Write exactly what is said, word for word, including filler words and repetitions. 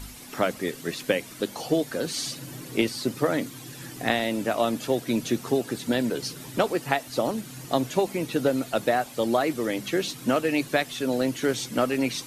appropriate respect, the caucus is supreme. And I'm talking to caucus members, not with hats on. I'm talking to them about the Labor interest, not any factional interest, not any